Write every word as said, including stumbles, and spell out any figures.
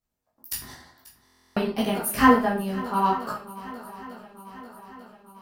against Caledonian Park.